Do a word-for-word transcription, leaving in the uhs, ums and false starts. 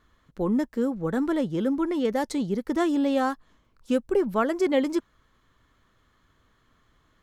பொண்ணுக்கு உடம்புல எலும்புன்னு ஏதாச்சும் இருக்குதா இல்லையா? எப்படி வளைஞ்சு நெளிஞ்சு